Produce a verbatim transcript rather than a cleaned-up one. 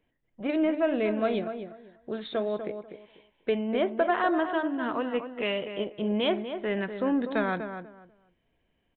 دي بالنسبة للمية وللشواطئ. بالنسبة بقى مثلا هقولك، آه، الناس نفسهم بتوع